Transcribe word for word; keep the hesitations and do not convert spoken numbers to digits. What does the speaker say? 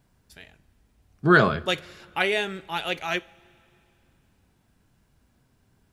fan. Really? Like I am. I like I.